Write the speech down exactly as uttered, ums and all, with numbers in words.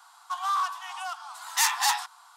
垃圾那个。哎哎，